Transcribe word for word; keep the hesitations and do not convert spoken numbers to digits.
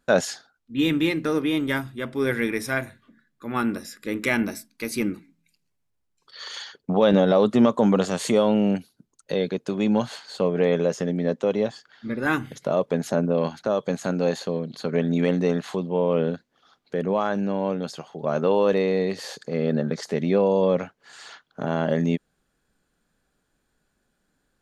¿Estás? Bien, bien, todo bien, ya, ya pude regresar. ¿Cómo andas? ¿Qué- ¿En qué andas? ¿Qué haciendo? Bueno, la última conversación eh, que tuvimos sobre las eliminatorias, ¿Verdad? estaba pensando, estaba pensando eso, sobre el nivel del fútbol peruano, nuestros jugadores eh, en el exterior, ah, el nivel